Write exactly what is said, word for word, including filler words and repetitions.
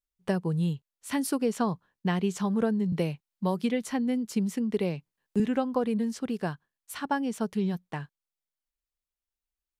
걷다 보니 산속에서 날이 저물었는데 먹이를 찾는 짐승들의 으르렁거리는 소리가 사방에서 들렸다.